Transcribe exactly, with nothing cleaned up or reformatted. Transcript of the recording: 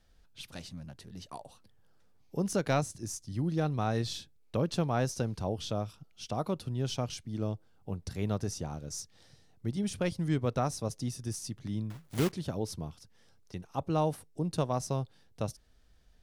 sprechen wir natürlich auch. Unser Gast ist Julian Maisch, deutscher Meister im Tauchschach, starker Turnierschachspieler und Trainer des Jahres. Mit ihm sprechen wir über das, was diese Disziplin wirklich ausmacht. Den Ablauf unter Wasser, das